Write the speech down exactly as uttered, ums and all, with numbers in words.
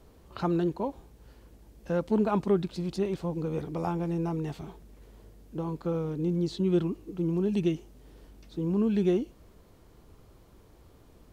xam nañ ko pour nga am productivité il faut nga wér balaa nga ne naam ne fa donc nit ñi suñu wérul duñu mën a liggéey suñu mënul liggéey